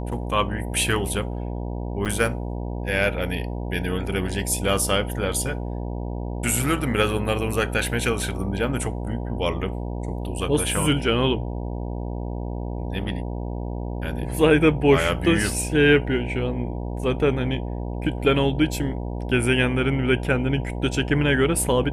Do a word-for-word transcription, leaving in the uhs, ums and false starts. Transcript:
çok daha büyük bir şey olacağım. O yüzden eğer hani beni öldürebilecek silah sahiplerse süzülürdüm, biraz onlardan uzaklaşmaya çalışırdım diyeceğim de çok büyük bir varlığım. Çok da uzaklaşamam. Nasıl süzüleceksin oğlum? Ne bileyim. Yani uzayda boşlukta şey yapıyor şu an. Zaten hani kütlen olduğu için gezegenlerin bir de kendinin kütle çekimine göre sabit